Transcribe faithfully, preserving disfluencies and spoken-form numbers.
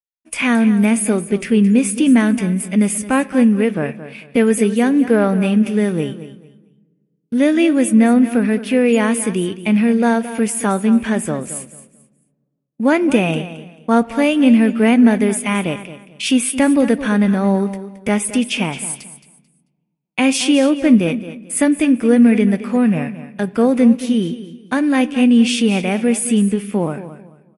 town nestled between misty mountains and a sparkling river, there was a young girl named Lily. Lily was known for her curiosity and her love for solving puzzles. One day, while playing in her grandmother's attic, she stumbled upon an old, dusty chest. As she opened it, something glimmered in the corner, a golden key, unlike any she had ever seen before.